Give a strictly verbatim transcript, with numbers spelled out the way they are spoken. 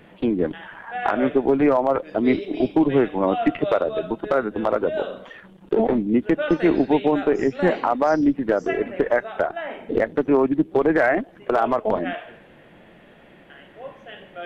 সিঙ্গেম। আমি ওকে বলি আমার আমি উপর হয়ে আমার পিঠে পারা যায়, বুকে পারা যেতে মারা যাবো। তো নিচের থেকে উপর পর্যন্ত এসে আবার নিচে যাবে, এটা একটা একটা ও যদি পড়ে যায় তাহলে আমার পয়েন্ট।